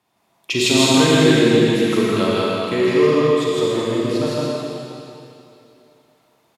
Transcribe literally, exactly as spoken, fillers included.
Ci sono tre livelli di difficoltà, che il gioco si sopravventa